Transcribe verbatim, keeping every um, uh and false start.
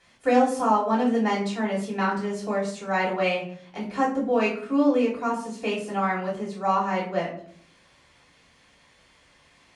Frale saw one of the men turn as he mounted his horse to ride away, and cut the boy cruelly across his face and arm with his rawhide whip.